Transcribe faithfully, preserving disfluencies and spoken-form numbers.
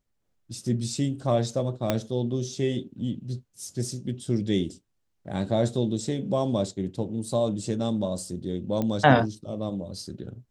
işte bir şeyin karşıtı ama karşıtı olduğu şey bir spesifik bir tür değil. Yani karşıtı olduğu şey bambaşka bir toplumsal bir şeyden bahsediyor. Bambaşka Evet. duruşlardan bahsediyor.